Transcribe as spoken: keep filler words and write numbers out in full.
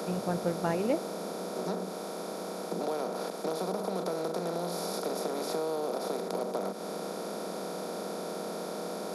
en cuanto al baile? Uh-huh. Bueno, nosotros como tal no tenemos el servicio, bueno,